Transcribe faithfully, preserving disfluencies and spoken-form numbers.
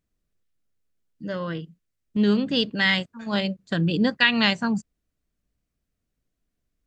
Rồi nướng thịt này, xong rồi chuẩn bị nước canh này, xong